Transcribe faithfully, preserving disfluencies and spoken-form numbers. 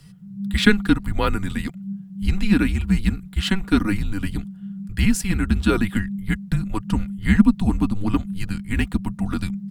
கிஷன்கர் விமான நிலையம், இந்திய ரயில்வேயின் கிஷன்கர் ரயில் நிலையம், தேசிய நெடுஞ்சாலைகள் எட்டு மற்றும் எழுபத்து ஒன்பது மூலம் இது இணைக்கப்பட்டுள்ளது.